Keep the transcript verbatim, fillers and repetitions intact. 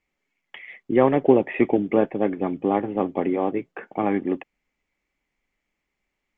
Hi ha una col·lecció completa d'exemplars del periòdic a la biblioteca.